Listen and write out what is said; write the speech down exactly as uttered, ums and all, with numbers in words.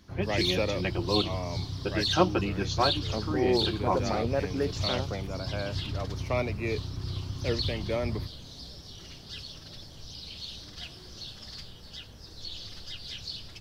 Right setup. Um, but right the company decided to create the time frame that I had. I was trying to get everything done before.